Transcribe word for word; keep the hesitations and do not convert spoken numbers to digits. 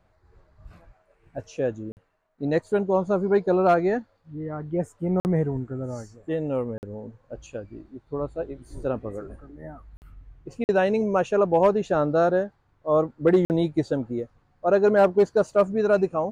अच्छा जी, ये next one कौन सा अभी भाई कलर आ गया? ये आ गया स्किन और मेहरून कलर आ गया। स्किन और मेहरून, अच्छा जी। ये थोड़ा सा इस तरह पकड़ लें। इसकी डिज़ाइनिंग माशाल्लाह बहुत ही शानदार है और बड़ी यूनिक किस्म की है। और अगर मैं आपको इसका स्टफ़ भी ज़रा दिखाऊं